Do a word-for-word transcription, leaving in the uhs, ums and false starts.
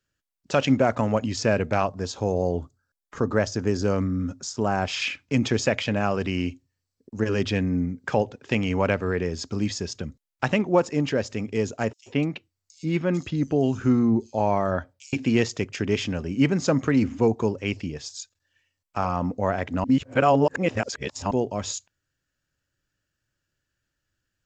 Touching back on what you said about this whole progressivism slash intersectionality, religion, cult thingy, whatever it is, belief system. I think what's interesting is I think even people who are atheistic traditionally, even some pretty vocal atheists um, or agnostic, people are